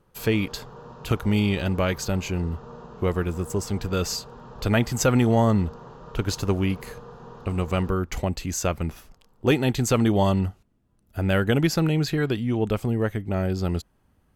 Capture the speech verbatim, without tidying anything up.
fate took me, and by extension, whoever it is that's listening to this, to nineteen seventy-one, took us to the week of November twenty-seventh, late nineteen seventy-one, and there are going to be some names here that you will definitely recognize. I'm